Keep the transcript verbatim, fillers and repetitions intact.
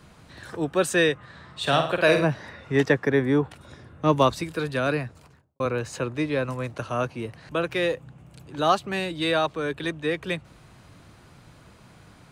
ऊपर से शाम का टाइम है, ये चेक करें व्यू। हम वापसी की तरफ जा रहे हैं और सर्दी जो है ना वो इंतहा की है। बल्कि लास्ट में ये आप क्लिप देख लें।